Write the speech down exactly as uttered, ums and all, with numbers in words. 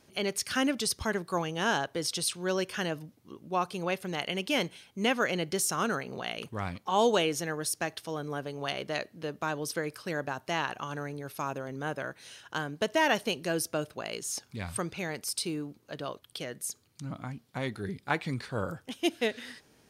And it's kind of just part of growing up is just really kind of walking away from that. And again, never in a dishonoring way. Right. Always in a respectful and loving way. That the Bible's very clear about that, honoring your father and mother. Um, but that, I think, goes both ways, yeah. from parents to adult kids. No, I, I agree. I concur.